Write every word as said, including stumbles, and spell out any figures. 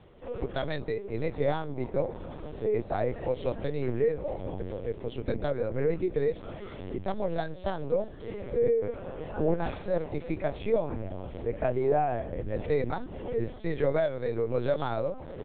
justamente en ese ámbito de esta Expo Sostenible, o Expo Sustentable dos mil veintitrés, estamos lanzando eh, una certificación de calidad en el tema, el sello verde lo hemos llamado,